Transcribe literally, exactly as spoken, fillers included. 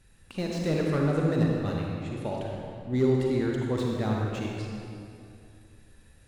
Can't stand it for another minute, Bunny, she faltered, real tears coursing down her cheeks.